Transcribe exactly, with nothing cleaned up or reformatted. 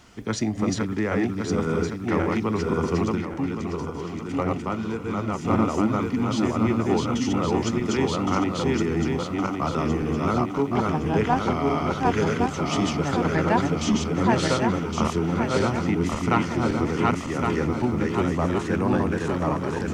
casi infantil ahí, que arriba los corazones del público. Frank Bandler, la una última semana, horas, una, dos y tres, aniversario, Adán Blanco, deja de refusismo, hace una gracia, fraja, de gracia, y al público en Barcelona,